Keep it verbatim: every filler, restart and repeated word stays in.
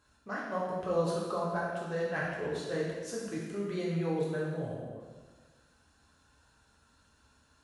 Might not the pearls have gone back to their natural state simply through being yours no more?